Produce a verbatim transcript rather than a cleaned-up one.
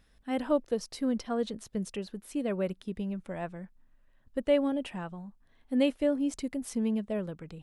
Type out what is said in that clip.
I had hoped those two intelligent spinsters would see their way to keeping him forever. But they want to travel, and they feel he's too consuming of their liberty.